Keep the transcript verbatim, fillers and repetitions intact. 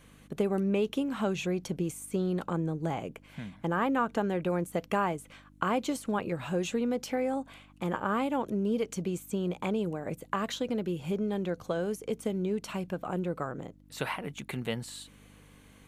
but they were making hosiery to be seen on the leg. Hmm. And I knocked on their door and said, guys, I just want your hosiery material, and I don't need it to be seen anywhere. It's actually going to be hidden under clothes. It's a new type of undergarment. So how did you convince